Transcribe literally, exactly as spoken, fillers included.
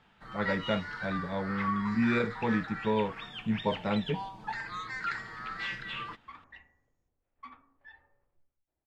a Gaitán, a, a un líder político importante.